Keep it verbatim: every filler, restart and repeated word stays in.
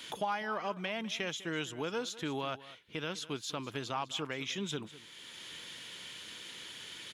Choir of Manchester is with us to uh, hit us with some of his observations and